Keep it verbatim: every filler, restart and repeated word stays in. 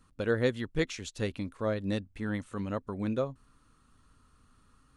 "Better have your pictures taken," cried Ned, peering from an upper window.